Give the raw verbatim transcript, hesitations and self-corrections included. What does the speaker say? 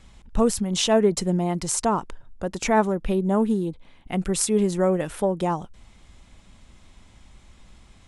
The postman shouted to the man to stop, but the traveler paid no heed and pursued his road at full gallop.